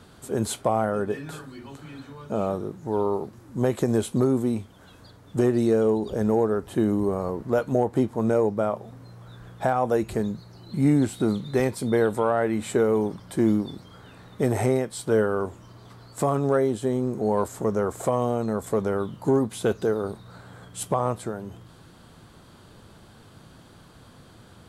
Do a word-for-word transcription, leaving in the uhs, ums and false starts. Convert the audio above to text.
inspired it. Uh, we're making this movie video in order to uh, let more people know about how they can use the Dancing Bear Variety Show to enhance their fundraising or for their fun or for their groups that they're sponsoring.